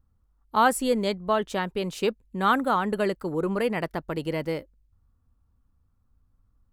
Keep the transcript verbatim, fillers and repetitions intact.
ஆசிய netball championship நான்கு ஆண்டுகளுக்கு ஒருமுறை நடத்தப்படுகிறது.